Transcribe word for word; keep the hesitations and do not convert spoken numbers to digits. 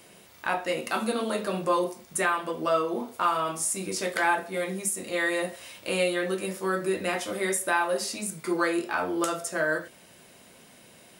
I think. I'm going to link them both down below um, so you can check her out if you're in the Houston area and you're looking for a good natural hairstylist. She's great. I loved her.